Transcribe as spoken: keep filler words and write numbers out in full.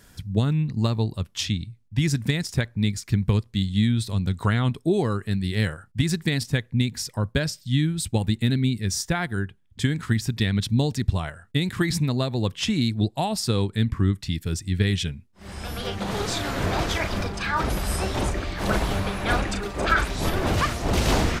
one level of chi. These advanced techniques can both be used on the ground or in the air. These advanced techniques are best used while the enemy is staggered to increase the damage multiplier. Increasing the level of chi will also improve Tifa's evasion. They made occasional venture into towns and cities where they've been known to attack humans.